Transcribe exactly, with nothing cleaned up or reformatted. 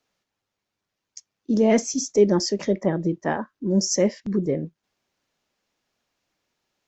Il est assisté d'un secrétaire d'État, Moncef Boudem.